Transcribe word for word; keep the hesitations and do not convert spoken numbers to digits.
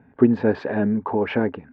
Princess M. Korchagin.